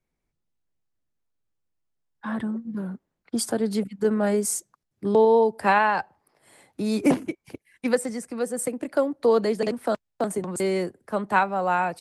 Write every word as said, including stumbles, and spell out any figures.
Caramba, que história de vida mais louca! E e você disse que você sempre cantou desde a infância, então você cantava lá